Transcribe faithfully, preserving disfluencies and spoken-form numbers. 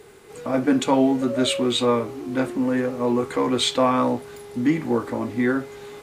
I've been told that this was uh, definitely a, a Lakota style beadwork on here.